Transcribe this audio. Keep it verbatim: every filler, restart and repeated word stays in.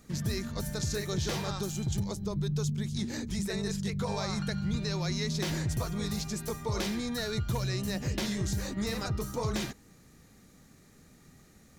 Gdy ich od starszego zioma dorzucił ozdoby do szprych i designerskie koła. I tak minęła jesień, spadły liście z topoli, minęły kolejne i już nie ma topoli.